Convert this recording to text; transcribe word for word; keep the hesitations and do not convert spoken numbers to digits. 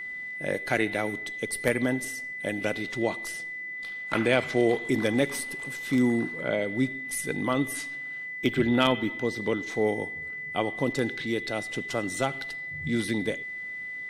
uh, carried out experiments and that it works. And therefore, in the next few uh, weeks and months, it will now be possible for our content creators to transact using the